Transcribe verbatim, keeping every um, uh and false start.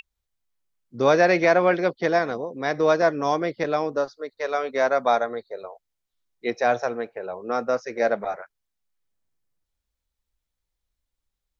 दो हज़ार ग्यारह वर्ल्ड कप खेला है ना वो। मैं दो हज़ार नौ में खेला हूँ, दस में खेला हूँ, ग्यारह बारह में खेला हूँ। ये चार साल में खेला हूँ, नौ दस ग्यारह बारह।